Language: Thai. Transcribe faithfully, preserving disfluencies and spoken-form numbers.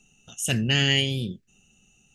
สันใน